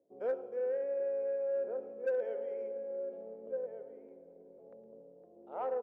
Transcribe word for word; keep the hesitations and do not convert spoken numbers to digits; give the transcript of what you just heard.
A very, very out of